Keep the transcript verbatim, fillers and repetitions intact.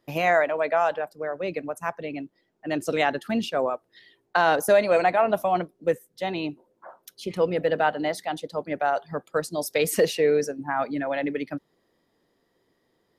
hair and, oh my God, do I have to wear a wig and what's happening? And, and then suddenly I had a twin show up. Uh, so anyway, when I got on the phone with Jenny, she told me a bit about Anushka, and she told me about her personal space issues and how, you know, when anybody comes